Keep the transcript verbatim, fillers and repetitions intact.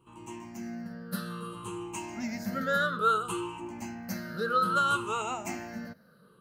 Please remember, little lover,